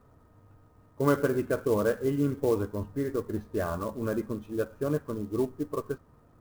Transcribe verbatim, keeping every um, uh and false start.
Come predicatore egli impose con spirito cristiano una riconciliazione con i gruppi protestanti.